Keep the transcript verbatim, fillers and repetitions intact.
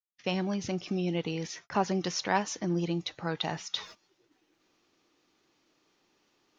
families and communities, causing distress and leading to protest.